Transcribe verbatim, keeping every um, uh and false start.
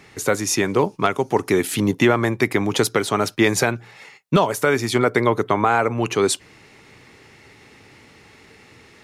estás diciendo, Marco, porque definitivamente que muchas personas piensan, no, esta decisión la tengo que tomar mucho después.